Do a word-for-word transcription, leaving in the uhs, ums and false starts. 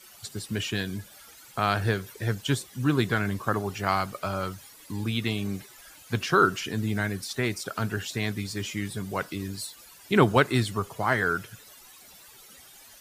Justice Mission uh, have have just really done an incredible job of leading the church in the United States to understand these issues and what is, you know, what is required